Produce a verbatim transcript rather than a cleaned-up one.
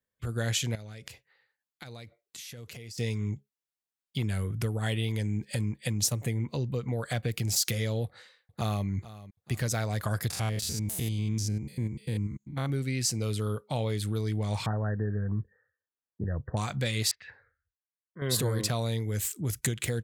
progression. I like, I like showcasing, you know, the writing and, and, and something a little bit more epic in scale. Um, um, because I like archetypes and themes in, in, in my movies, and those are always really well highlighted and, you know, plot based mm-hmm. storytelling with, with good character